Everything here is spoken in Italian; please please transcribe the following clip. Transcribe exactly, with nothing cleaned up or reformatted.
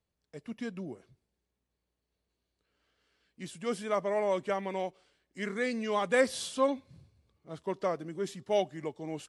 È tutti e due. Gli studiosi della parola lo chiamano il regno adesso. Ascoltatemi, questi pochi lo conoscono.